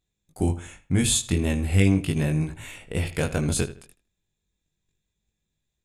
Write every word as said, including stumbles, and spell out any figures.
mystinen, henkinen, ehkä tämmöiset